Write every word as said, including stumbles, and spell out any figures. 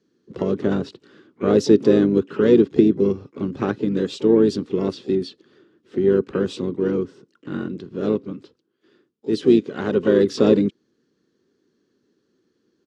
podcast where I sit down with creative people unpacking their stories and philosophies for your personal growth and development. This week I had a very exciting